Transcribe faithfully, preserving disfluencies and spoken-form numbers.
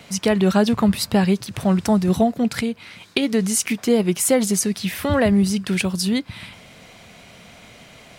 musicale de Radio Campus Paris qui prend le temps de rencontrer et de discuter avec celles et ceux qui font la musique d'aujourd'hui.